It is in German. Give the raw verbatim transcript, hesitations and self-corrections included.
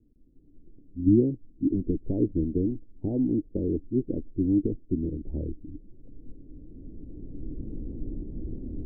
Wir, die Unterzeichnenden, haben uns bei der Schlussabstimmung der Stimme enthalten.